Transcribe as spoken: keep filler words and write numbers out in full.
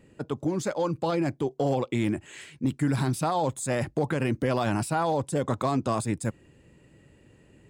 kun se on painettu all in, niin kyllähän sä oot se pokerin pelaajana, sä oot se, joka kantaa siitä se